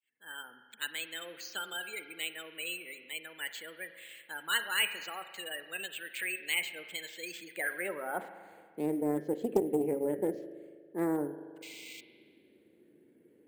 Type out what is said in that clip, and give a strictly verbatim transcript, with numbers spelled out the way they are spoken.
Um, I may know some of you, or you may know me, or you may know my children. Uh, my wife is off to a women's retreat in Nashville, Tennessee. She's got it real rough, and uh, so she couldn't be here with us. Um,